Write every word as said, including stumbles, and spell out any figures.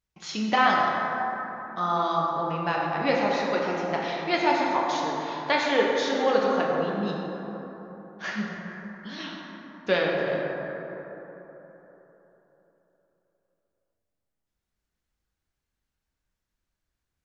清淡了。啊，我明白明白，粤菜是会太清淡，粤菜是好吃，但是吃多了就很容易腻。对对，